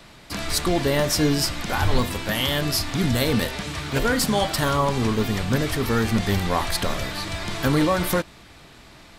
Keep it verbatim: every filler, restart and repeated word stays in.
School dances, battle of the bands, you name it. In a very small town, we were living a miniature version of being rock stars. And we learned first